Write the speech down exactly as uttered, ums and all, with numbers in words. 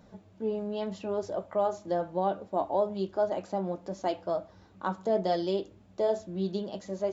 Premiums rose across the board for all vehicles except motorcycles after the latest bidding exercise